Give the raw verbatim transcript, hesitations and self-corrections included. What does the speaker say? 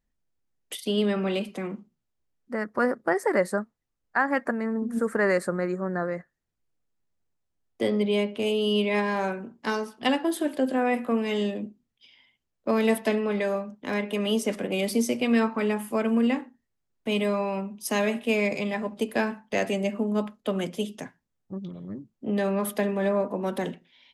Sí, me molestan. De- puede, puede ser eso. Ángel también Ujú. sufre de eso, me dijo una vez. Tendría que ir a, a, a la consulta otra vez con el, con el oftalmólogo a ver qué me dice, porque yo sí sé que me bajó la fórmula, pero sabes que en las ópticas te atiendes un optometrista, Ujú. no un oftalmólogo como tal.